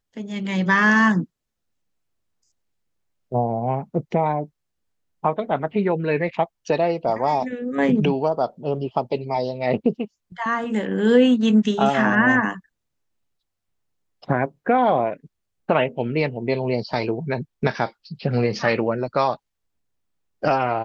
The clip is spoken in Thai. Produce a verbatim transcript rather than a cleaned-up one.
เป็นยังไงบ้างอ๋อจะเอาตั้งแต่มัธยมเลยไหมครับจะได้แบบได้ว่าเลยดูว่าแบบเออมีความเป็นมายังไง ได้เลยยินดีอ่ค่ะาครับก็สมัยผมเรียนผมเรียนโรงเรียนชายล้วนนะนะครับโรงเรียนชายล้ค่ะวนแล้วก็ เอ่อ